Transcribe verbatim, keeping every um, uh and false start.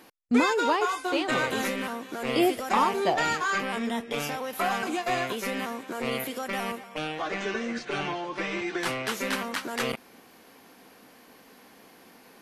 My wife's sandwich is awesome.